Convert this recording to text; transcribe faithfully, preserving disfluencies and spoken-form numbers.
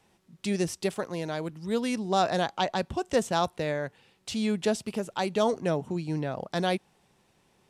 do this differently. And I would really love, and I, I put this out there to you just because I don't know who you know. And I